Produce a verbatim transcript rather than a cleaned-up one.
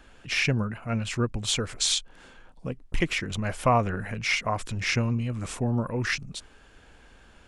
It shimmered on its rippled surface, like pictures my father had sh- often shown me of the former oceans.